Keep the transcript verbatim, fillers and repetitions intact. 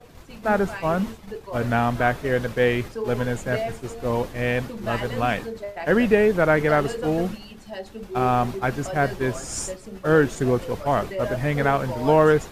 not as fun. But now I'm back here in the Bay, living in San Francisco and loving life. Every day that I get out of school, um, I just had this urge to go to a park. I've been hanging out in Dolores.